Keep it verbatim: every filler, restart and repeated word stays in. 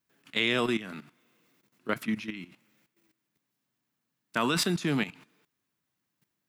alien, refugee. Now listen to me.